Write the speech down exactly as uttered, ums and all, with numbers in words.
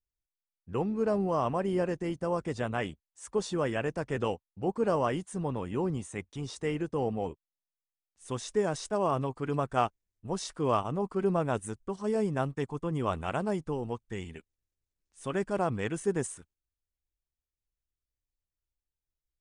ロングランはあまりやれていたわけじゃない。少しはやれたけど、僕らはいつものように接近していると思う。そして明日はあの車か、もしくはあの車がずっと速いなんてことにはならないと思っている。それからメルセデス。